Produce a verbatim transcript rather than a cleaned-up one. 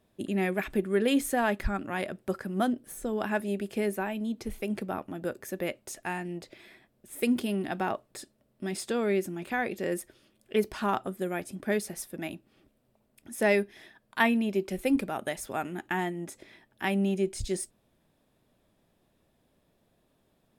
you know, rapid releaser. I can't write a book a month or what have you, because I need to think about my books a bit, and thinking about my stories and my characters is part of the writing process for me. So I needed to think about this one, and I needed to just